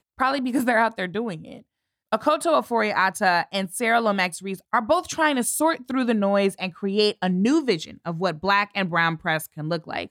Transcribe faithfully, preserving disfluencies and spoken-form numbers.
probably because they're out there doing it. Akoto Ofori-Atta and Sarah Lomax-Reese are both trying to sort through the noise and create a new vision of what Black and brown press can look like.